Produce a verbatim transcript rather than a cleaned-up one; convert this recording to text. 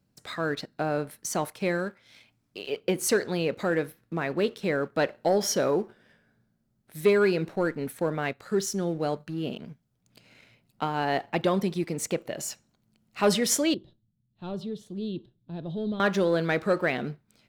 part of self-care. It, it's certainly a part of my weight care, but also very important for my personal well-being. Uh, I don't think you can skip this. How's your sleep? How's your sleep? I have a whole module in my program